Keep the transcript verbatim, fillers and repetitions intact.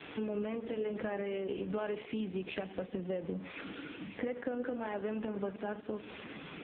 în momentele în care îi doare fizic și asta se vede. Cred că încă mai avem de învățat să